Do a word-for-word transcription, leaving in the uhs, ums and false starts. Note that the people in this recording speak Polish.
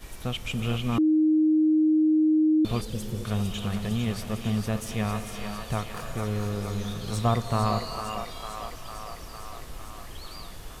Straż Przybrzeżna Polskiej Straży Granicznej to nie jest organizacja tak e, zwarta